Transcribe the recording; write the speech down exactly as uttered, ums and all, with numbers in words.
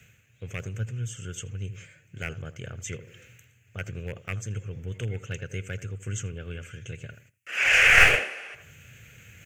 Fatim Fatim na sudah somani lal mati amcio mati mengo amcen dokro boto wo khlai kate fight ko police nya ko ya frit lagi